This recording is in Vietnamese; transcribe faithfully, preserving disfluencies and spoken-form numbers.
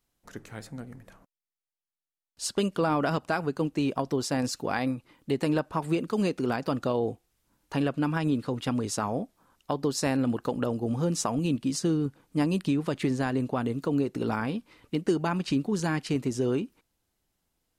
그렇게 할 생각입니다. SpinCloud đã hợp tác với công ty AutoSense của Anh để thành lập Học viện Công nghệ Tự lái Toàn cầu. Thành lập năm hai nghìn không trăm mười sáu, AutoSense là một cộng đồng gồm hơn sáu nghìn kỹ sư, nhà nghiên cứu và chuyên gia liên quan đến công nghệ tự lái đến từ ba mươi chín quốc gia trên thế giới.